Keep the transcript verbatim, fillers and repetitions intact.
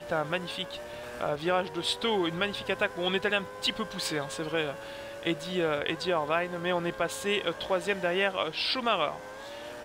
un magnifique euh, virage de Stowe, une magnifique attaque où on est allé un petit peu poussé, hein, c'est vrai, Eddie, euh, Eddie Irvine, mais on est passé euh, troisième derrière euh, Schumacher.